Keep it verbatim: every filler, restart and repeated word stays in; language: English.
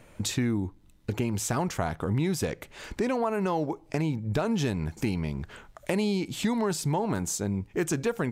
to a game soundtrack or music. They don't want to know any dungeon theming, any humorous moments, and it's a different